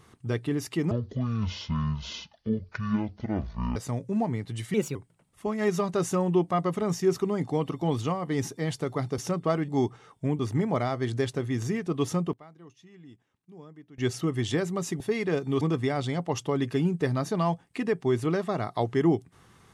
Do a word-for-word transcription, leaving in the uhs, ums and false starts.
daqueles que não conheceis o que atravessam um momento difícil. Foi a exortação do Papa Francisco no encontro com os jovens esta quarta santuário, um dos memoráveis desta visita do Santo Padre ao Chile, no âmbito de sua vigésima segunda-feira, na segunda viagem apostólica internacional, que depois o levará ao Peru.